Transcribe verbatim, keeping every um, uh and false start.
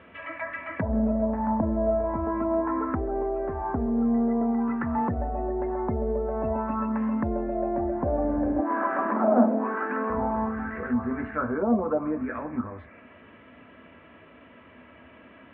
Wollen Sie mich verhören oder mir die Augen raus?